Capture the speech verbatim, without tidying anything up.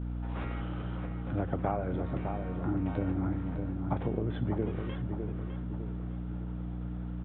And I could balance, I could balance, and, uh, and uh, I thought, well, this would be good, this would be good.